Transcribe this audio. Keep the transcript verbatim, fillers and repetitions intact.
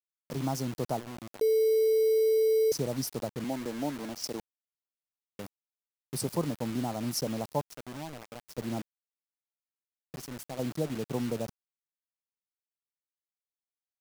rimase in totale nulla. Si era visto da quel mondo in mondo un essere umano. Le sue forme combinavano insieme la forza di un uomo e la grazia di una donna. Se ne stava in piedi le trombe verso